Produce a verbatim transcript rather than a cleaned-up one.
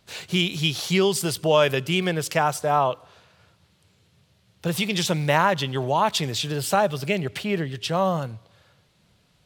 He, he heals this boy. The demon is cast out. But if you can just imagine, you're watching this, you're the disciples, again, you're Peter, you're John.